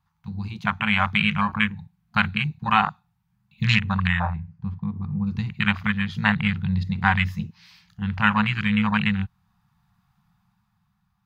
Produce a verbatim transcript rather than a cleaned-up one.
तो वही चैप्टर यहाँ पे इनॉर्गेट करके पूरा यूनिट बन गया है, तो उसको बोलते हैं refrigeration and air conditioning, R A C. And third one is renewable energy.